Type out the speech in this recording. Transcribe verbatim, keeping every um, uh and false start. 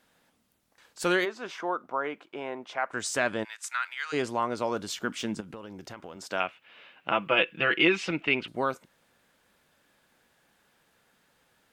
So there is a short break in chapter seven. It's not nearly as long as all the descriptions of building the temple and stuff, uh, but there is some things worth